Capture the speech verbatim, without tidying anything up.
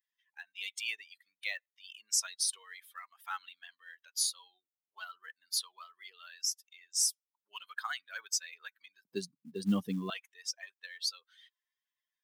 And the idea that you can get the inside story from a family member that's so well written and so well realized is one of a kind, I would say. Like, I mean, there's there's nothing like this out there. So